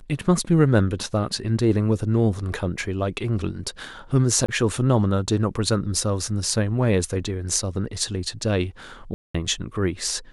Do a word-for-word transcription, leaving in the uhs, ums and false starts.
It must be remembered that, in dealing with a northern country like England, homosexual phenomena did not present themselves in the same way as they do in southern Italy today, or in ancient Greece.